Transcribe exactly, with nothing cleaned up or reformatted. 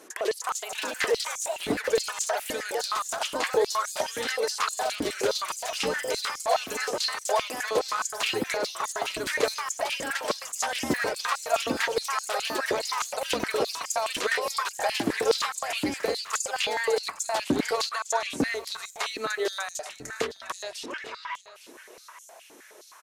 Eating on your ass.